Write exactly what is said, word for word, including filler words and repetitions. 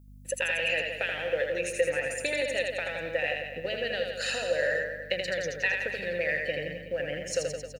I had found, or at least in my experience had found, that women of color, in terms of African American women, so